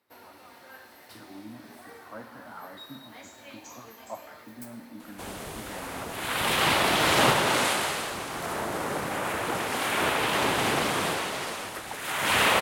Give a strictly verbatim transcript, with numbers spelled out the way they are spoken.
Die Ruine ist bis heute erhalten und Besucher auf verschiedenen Ebenen zugänglich.